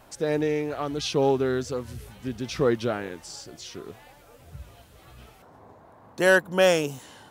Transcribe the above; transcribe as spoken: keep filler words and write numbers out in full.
Standing on the shoulders of the Detroit Giants, it's true. Derek May,